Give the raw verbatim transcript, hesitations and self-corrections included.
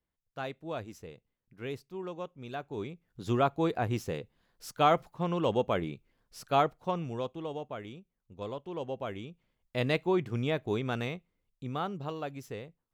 টাইপো আহিছে, ড্ৰেছটোৰ লগত মিলাকৈ যোৰাকৈ আহিছে, স্কাৰ্ফখনো ল'ব পাৰি, স্কাৰ্ফখন মূৰতো ল'ব পাৰি, গলটো ল'ব পাৰি, এনেকৈ ধুনীয়াকৈ মানে ইমান ভাল লাগিছে